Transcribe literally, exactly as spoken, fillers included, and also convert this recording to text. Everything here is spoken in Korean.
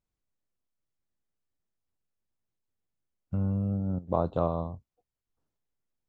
음, 맞아.